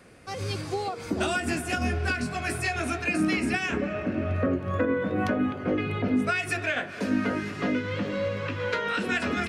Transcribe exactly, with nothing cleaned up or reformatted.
Давайте сделаем так, чтобы стены затряслись, а? Знаете трек? А значит, вы...